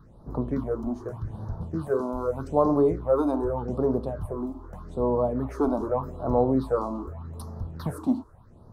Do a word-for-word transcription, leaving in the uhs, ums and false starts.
complete your leisure. Uh, that's one way rather than, you know, opening the tap for me. So I make sure that, you know, I'm always um, thrifty